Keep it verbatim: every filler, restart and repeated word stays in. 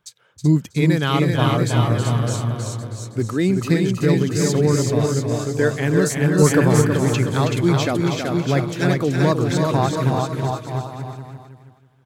moved in and out of bars. The green-tinged buildings soared above, their endless network of arms reaching out to each other like tentacle lovers caught in